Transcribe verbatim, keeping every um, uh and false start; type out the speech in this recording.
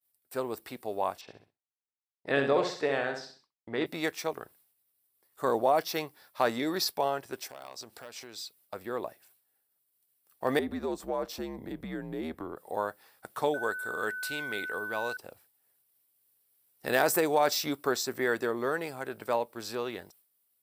filled with people watching. And in those stands, maybe your children who are watching how you respond to the trials and pressures of your life. Or maybe those watching, maybe your neighbor or a coworker or a teammate or a relative. And as they watch you persevere, they're learning how to develop resilience